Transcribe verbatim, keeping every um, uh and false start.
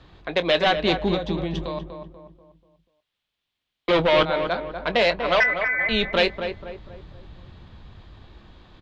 అంటే మెజారిటీ ఎక్కువగా చూపించుకో అంటే ఈ